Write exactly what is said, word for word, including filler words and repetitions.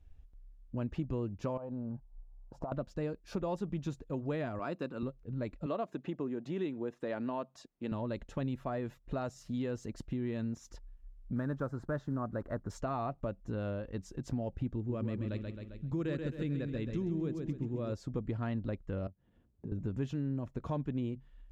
when people join startups, they should also be just aware, right? That a lo- like a lot of the people you're dealing with, they are not, you know, like twenty-five plus years experienced managers, especially not like at the start, but uh, it's it's more people who are maybe like, like, like, like good at the thing that they do. It's people who are super behind like the the, the vision of the company.